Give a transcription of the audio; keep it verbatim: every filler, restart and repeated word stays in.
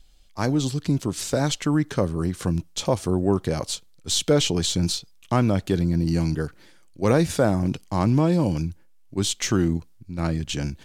I was looking for faster recovery from tougher workouts, especially since I'm not getting any younger. What I found on my own was True Niagen.